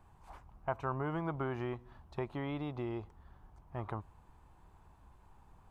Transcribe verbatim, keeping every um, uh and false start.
After removing the bougie, take your E D D and confirm